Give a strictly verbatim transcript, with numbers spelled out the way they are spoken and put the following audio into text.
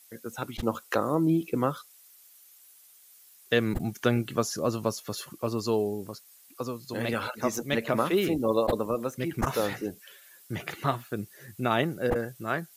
Das habe ich noch gar nie gemacht. Ähm, und dann was, also was, was, also so, was, also so äh, Mac, ja, dieses McCafé oder oder was gibt's da? McMuffin. Nein, äh, nein,